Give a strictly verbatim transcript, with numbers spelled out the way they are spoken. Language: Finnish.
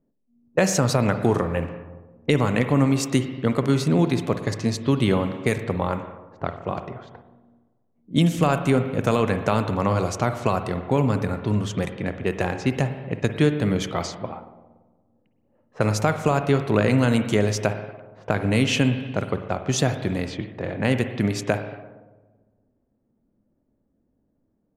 Tässä on Sanna Kurronen, Evan ekonomisti, jonka pyysin uutispodcastin studioon kertomaan stagflaatiosta. Inflaation ja talouden taantuman ohella stagflaation kolmantena tunnusmerkkinä pidetään sitä, että työttömyys kasvaa. Sana stagflaatio tulee englannin kielestä. Stagnation tarkoittaa pysähtyneisyyttä ja näivettymistä.